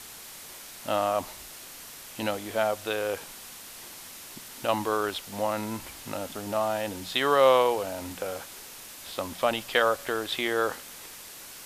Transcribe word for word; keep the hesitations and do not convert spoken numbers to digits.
Uh, you know, you have the numbers one uh, through nine and zero, and uh, some funny characters here.